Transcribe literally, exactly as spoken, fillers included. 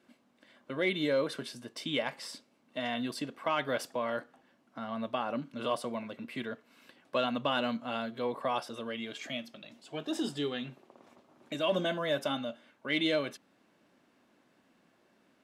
The radio switches to T X, and you'll see the progress bar uh, on the bottom. There's also one on the computer, but on the bottom uh, go across as the radio is transmitting. So what this is doing is all the memory that's on the radio, it's